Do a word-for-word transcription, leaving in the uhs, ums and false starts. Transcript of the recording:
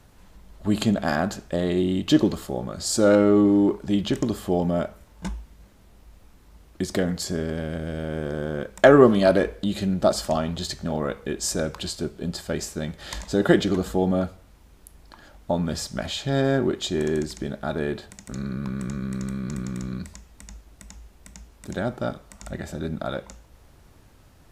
we can add a jiggle deformer. So the jiggle deformer is going to error when we add it. You can, that's fine, just ignore it. It's uh, just an interface thing. So create jiggle deformer on this mesh here, which is been added. Um, did I add that? I guess I didn't add it.